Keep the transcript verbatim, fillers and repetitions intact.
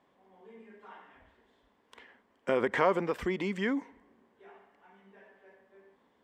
on a linear time axis. Uh, the curve in the three D view?